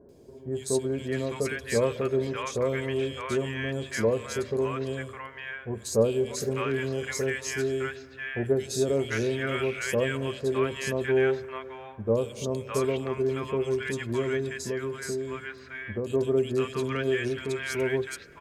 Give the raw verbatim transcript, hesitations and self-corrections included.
и соблюдено, как заходом устами, темное плаче кроме, уставив стремление страстей, угасти рождение в отцане ты лет ногу, дашь нам целомудренный пожить и делай славицы, да добродетельное житие славу